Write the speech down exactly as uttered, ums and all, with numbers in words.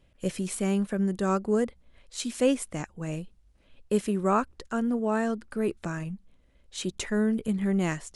If he sang from the dogwood, she faced that way. If he rocked on the wild grapevine, she turned in her nest